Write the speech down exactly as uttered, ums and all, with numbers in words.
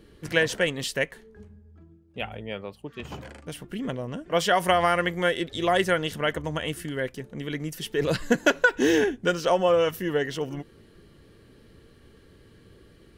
Een kleine Spain stack. Ja, ik denk dat dat goed is. Dat is wel prima dan, hè? Maar als je afvraagt waarom ik mijn Elytra niet gebruik, ik heb nog maar één vuurwerkje. En die wil ik niet verspillen. Dat is allemaal uh, vuurwerkers op de...